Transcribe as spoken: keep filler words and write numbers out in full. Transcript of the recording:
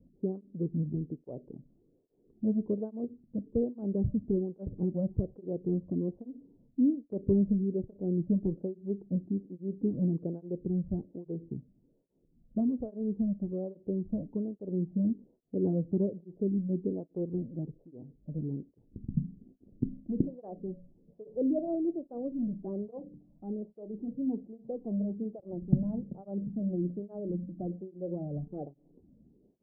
dos mil veinticuatro. Les recordamos que pueden mandar sus preguntas al WhatsApp que ya todos conocen y que pueden seguir esta transmisión por Facebook, X y YouTube en el canal de prensa U D C. Vamos a dar inicio a nuestra rueda de prensa con la intervención de la doctora Giselibeth de la Torre García. Adelante. Muchas gracias. El día de hoy les estamos invitando a nuestro vigésimo quinto Congreso Internacional Avances en Medicina del Hospital Civil de Guadalajara.